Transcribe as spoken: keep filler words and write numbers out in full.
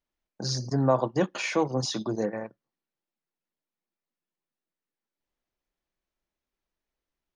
Zedmeɣ-d iqeccuḍen seg udrar.